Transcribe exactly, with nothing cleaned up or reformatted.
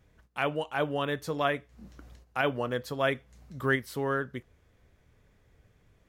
I want. I wanted to like. I wanted to like Greatsword. Because